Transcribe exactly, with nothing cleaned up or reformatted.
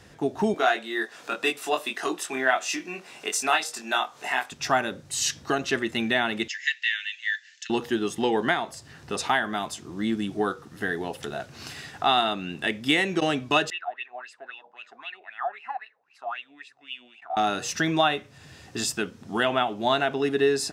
Cool, cool guy gear, but big fluffy coats when you're out shooting. It's nice to not have to try to scrunch everything down and get your head down in here to look through those lower mounts. Those higher mounts really work very well for that. Um, again, going budget, I didn't want to spend a bunch of money, and I already have it. So I use the uh, Streamlight. It's just the rail mount one, I believe it is.